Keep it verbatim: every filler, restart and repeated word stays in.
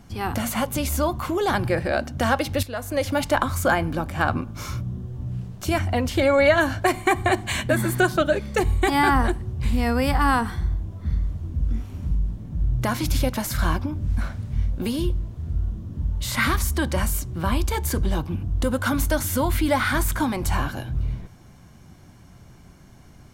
Ja. Das hat sich so cool angehört. Da habe ich beschlossen, ich möchte auch so einen Blog haben. Tja, and here we are. Das ist doch verrückt. Ja, here we are. Darf ich dich etwas fragen? Wie schaffst du das, weiter zu bloggen? Du bekommst doch so viele Hasskommentare.